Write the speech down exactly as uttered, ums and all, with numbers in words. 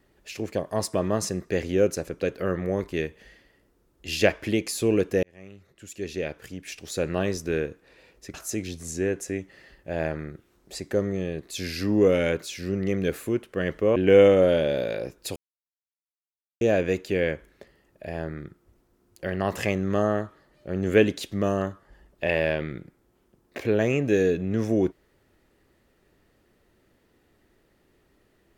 Je trouve qu'en ce moment, c'est une période, ça fait peut-être un mois que j'applique sur le terrain tout ce que j'ai appris. Puis je trouve ça nice de... C'est critique que je disais, tu sais. Euh, c'est comme euh, tu joues euh, tu joues une game de foot, peu importe. Là, euh, tu avec euh, euh, un entraînement, un nouvel équipement, euh, plein de nouveautés.